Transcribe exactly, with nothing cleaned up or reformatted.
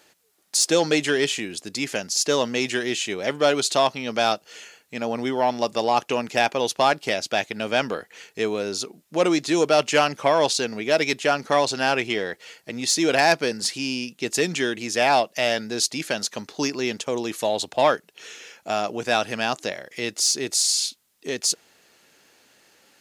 still major issues. The defense, still a major issue. Everybody was talking about, you know, when we were on the Locked On Capitals podcast back in November, it was, what do we do about John Carlson? We got to get John Carlson out of here. And you see what happens. He gets injured, he's out, and this defense completely and totally falls apart uh, without him out there. It's, it's, it's,